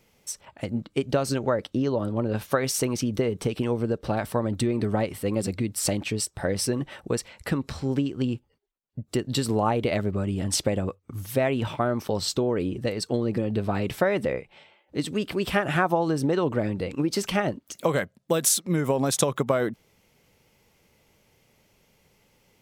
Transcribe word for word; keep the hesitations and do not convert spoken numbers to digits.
And it doesn't work. Elon, one of the first things he did, taking over the platform and doing the right thing as a good centrist person, was completely d- just lie to everybody and spread a very harmful story that is only going to divide further. It's, we, we can't have all this middle grounding. We just can't. Okay, let's move on. Let's talk about